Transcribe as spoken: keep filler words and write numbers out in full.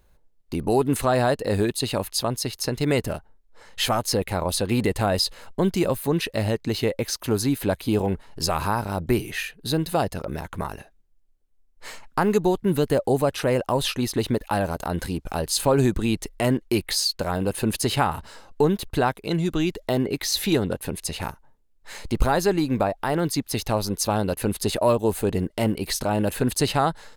Die Bodenfreiheit erhöht sich auf zwanzig Zentimeter. Schwarze Karosseriedetails und die auf Wunsch erhältliche Exklusivlackierung Sahara Beige sind weitere Merkmale. Angeboten wird der Overtrail ausschließlich mit Allradantrieb als Vollhybrid N X dreihundertfünfzig H und Plug-in-Hybrid N X vierhundertfünfzig H. Die Preise liegen bei einundsiebzigtausendzweihundertfünfzig Euro für den N X dreihundertfünfzig H